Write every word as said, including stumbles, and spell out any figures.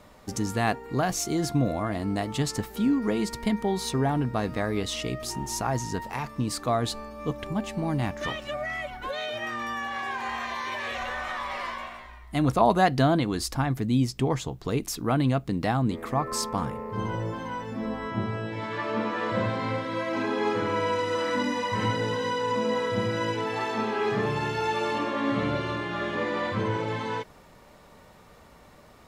is that less is more, and that just a few raised pimples surrounded by various shapes and sizes of acne scars looked much more natural. And with all that done, it was time for these dorsal plates running up and down the croc's spine.